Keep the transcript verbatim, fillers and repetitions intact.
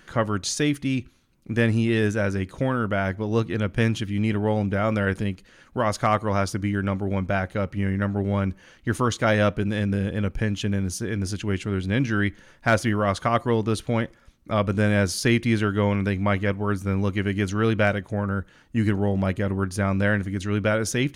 coverage safety than he is as a cornerback. But look, in a pinch, if you need to roll him down there, I think Ross Cockrell has to be your number one backup. You know, your number one, your first guy up in the, in the in a pinch and in a, in the situation where there's an injury has to be Ross Cockrell at this point. Uh, but then as safeties are going, I think Mike Edwards. Then look, if it gets really bad at corner, you could roll Mike Edwards down there, and if it gets really bad at safety,